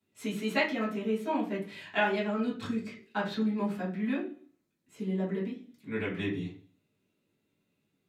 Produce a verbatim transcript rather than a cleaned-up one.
C'est c'est ça qui est intéressant en fait. Alors il y avait un autre truc absolument fabuleux, c'est les Lab Labés. Le Lab Labé.